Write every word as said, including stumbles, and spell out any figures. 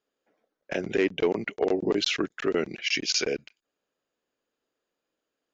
"And they don't always return," she said.